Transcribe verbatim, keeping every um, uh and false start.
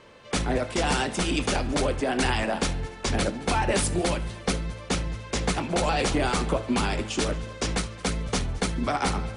And you can't thief that goat you neither. And the baddest goat. And boy can't cut my throat. Bam.